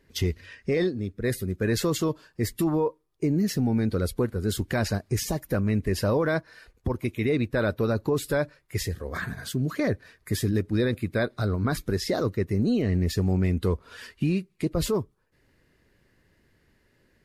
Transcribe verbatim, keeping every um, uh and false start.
Él, ni presto ni perezoso, estuvo en ese momento a las puertas de su casa exactamente esa hora porque quería evitar a toda costa que se robaran a su mujer, que se le pudieran quitar a lo más preciado que tenía en ese momento. ¿Y qué pasó?